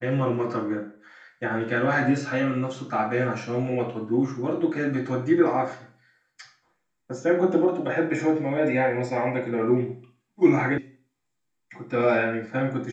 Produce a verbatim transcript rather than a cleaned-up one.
ايه مرمطة بجد؟ يعني كان الواحد يصحى يعمل نفسه تعبان عشان امه ما تودوش، وبرضه كانت بتوديه بالعافية. بس انا كنت برضه بحب شوية مواد، يعني مثلا عندك العلوم والحاجات دي. كنت بقى يعني فاهم، كنت